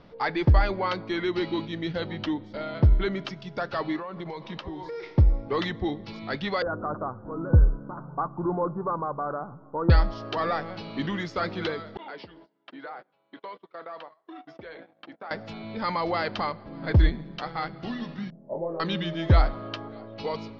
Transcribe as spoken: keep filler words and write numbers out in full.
I define one kele we go give me heavy dose. Uh, play me tiki taka, we run the monkey pose. Doggy pose, I give her yakata. Bakurumo give her my bara. Onya, walai, he do this stanky leg. I shoot, he die. He turn to cadaver. This gang, he tight. He have my wipe palm. I drink, I hide. Who you be? I'm me be the guy. But